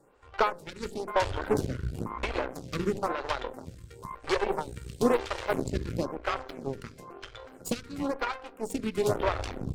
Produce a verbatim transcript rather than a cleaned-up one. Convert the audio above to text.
काठमांडू से पहुंचने से अंगूठा लगवा लो, यही हम पूरे प्रखंड क्षेत्र के अधिकार को। साथ ही उन्होंने कहा कि किसी भी जिला द्वारा